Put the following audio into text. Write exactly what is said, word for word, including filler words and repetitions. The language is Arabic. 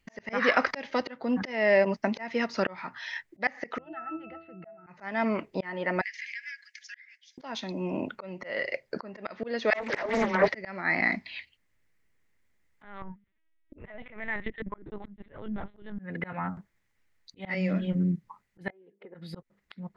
بس فهي دي صح. أكتر فترة كنت مستمتعة فيها بصراحة، بس كورونا عندي جات في الجامعة، فأنا م يعني لمّا جات في الجامعة كنت بصراحة مبسوطة عشان كنت كنت مقفولة شوية في الأول لمّا رُحت جامعة يعني. آه. أنا كمان على فكرة برضه كنت في الأول مقفولة من الجامعة، أيوه. يعني زيِّك كده بالضبط.